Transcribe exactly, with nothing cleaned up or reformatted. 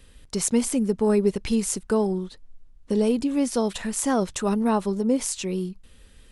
Dismissing the boy with a piece of gold, the lady resolved herself to unravel the mystery.